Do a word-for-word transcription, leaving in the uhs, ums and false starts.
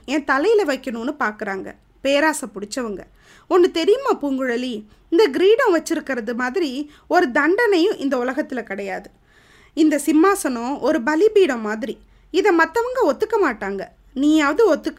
என் தலையில் வைக்கணும்னு பார்க்குறாங்க. பேராசை பிடிச்சவங்க. ஒன்று தெரியுமா பூங்குழலி, இந்த கிரீடம் வச்சிருக்கிறது மாதிரி ஒரு தண்டனையும் இந்த உலகத்தில் கிடையாது. இந்த சிம்மாசனம் ஒரு பலிபீடம் மாதிரி. இதை மற்றவங்க ஒத்துக்க மாட்டாங்க, நீயாவது ஒத்துக்க.